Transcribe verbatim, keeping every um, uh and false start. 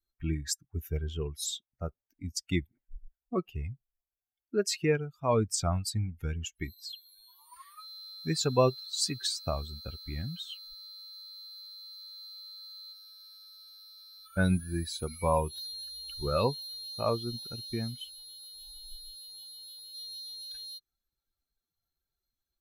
pleased with the results that it's giving. Okay, let's hear how it sounds in various speeds. This is about six thousand R P Ms, and this is about twelve thousand R P Ms,